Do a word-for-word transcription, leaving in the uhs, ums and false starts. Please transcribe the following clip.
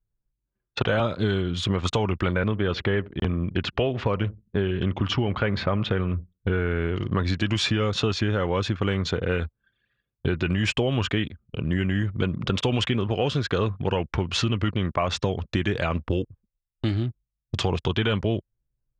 Så det er, øh, som jeg forstår det, blandt andet ved at skabe en, et sprog for det, øh, en kultur omkring samtalen. Øh, man kan sige, det du siger, så siger her jo også i forlængelse af øh, den nye store moské, den nye og nye, men den står måske nede på Rosingsgade, hvor der på siden af bygningen bare står, dette er en bro. Mm-hmm. Jeg tror, der står, dette er en bro.